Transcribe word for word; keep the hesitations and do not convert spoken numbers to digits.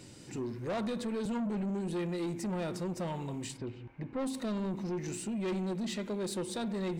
Radyo Televizyon bölümü üzerine eğitim hayatını tamamlamıştır. The Post kanalının kurucusu, yayınladığı şaka ve sosyal deney